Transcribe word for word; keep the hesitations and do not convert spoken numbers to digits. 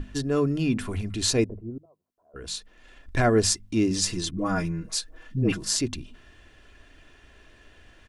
There's no need for him to say that he loves Paris. Paris is his wine's little city.